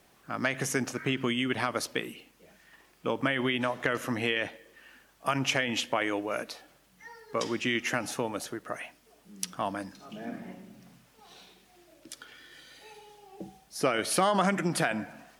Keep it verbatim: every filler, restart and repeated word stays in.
Uh, make us into the people you would have us be. Lord, may we not go from here unchanged by your word, but would you transform us, we pray. Amen. Amen. So, Psalm one hundred ten.